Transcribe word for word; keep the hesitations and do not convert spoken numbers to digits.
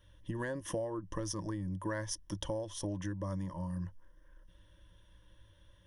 He ran forward presently and grasped the tall soldier by the arm.